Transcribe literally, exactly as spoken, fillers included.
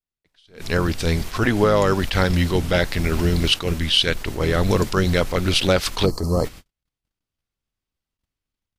Setting everything pretty well. Every time you go back in the room, it's going to be set the way I'm going to bring up. I'm just left clicking right